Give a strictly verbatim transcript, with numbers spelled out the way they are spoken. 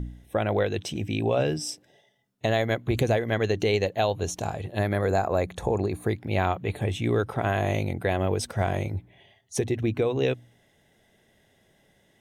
in front of where the T V was. And I remember, because I remember the day that Elvis died. And I remember that like totally freaked me out because you were crying and Grandma was crying. So did we go live?